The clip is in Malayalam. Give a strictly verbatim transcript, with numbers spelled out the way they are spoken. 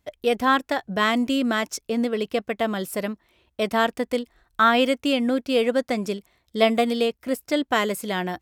യഥാർത്ഥ ബാൻഡി മാച്ച് എന്ന് വിളിക്കപ്പെട്ട മത്സരം യഥാർത്ഥത്തിൽ ആയിരത്തിഎണ്ണൂറ്റിഎഴുപത്തഞ്ചിൽ ലണ്ടനിലെ ക്രിസ്റ്റൽ പാലസിലാണ്